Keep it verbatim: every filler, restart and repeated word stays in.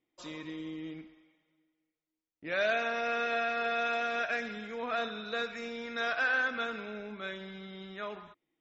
الخاسرين. يا أيها الذين آمنوا من يرتد